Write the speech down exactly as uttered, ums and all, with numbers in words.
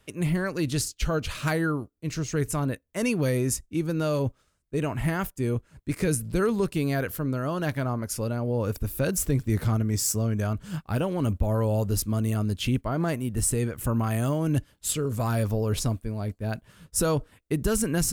inherently just charge higher interest rates on it anyways, even though they don't have to, because they're looking at it from their own economic slowdown. Well, if the feds think the economy is slowing down, I don't want to borrow all this money on the cheap. I might need to save it for my own survival or something like that. So it doesn't necessarily